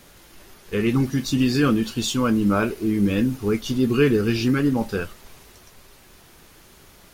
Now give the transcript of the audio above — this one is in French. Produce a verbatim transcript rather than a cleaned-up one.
Elle est donc utilisée en nutrition animale et humaine pour équilibrer les régimes alimentaires.